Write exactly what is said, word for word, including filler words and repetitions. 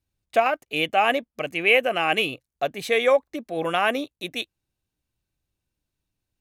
चात् एतानि प्रतिवेदनानि अतिशयोक्तिपूर्णानि इति।